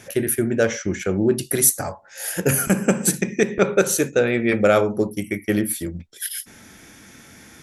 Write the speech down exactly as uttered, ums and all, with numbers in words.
aquele filme da Xuxa, Lua de Cristal. Você também vibrava um pouquinho com aquele filme.